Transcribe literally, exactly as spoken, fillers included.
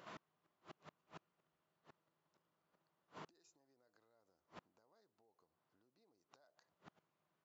песня винограда давай боком любимый так